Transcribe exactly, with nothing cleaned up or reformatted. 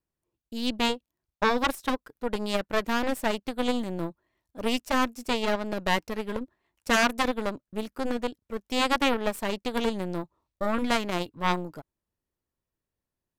EBay, Overstock തുടങ്ങിയ പ്രധാന സൈറ്റുകളിൽ നിന്നോ റീചാർജ് ചെയ്യാവുന്ന ബാറ്ററികളും ചാർജറുകളും വിൽക്കുന്നതിൽ പ്രത്യേകതയുള്ള സൈറ്റുകളിൽ നിന്നോ ഓൺലൈനായി വാങ്ങുക.